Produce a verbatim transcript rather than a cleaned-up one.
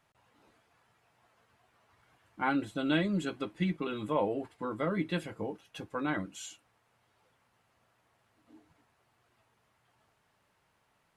And the names of the people involved were very difficult to pronounce.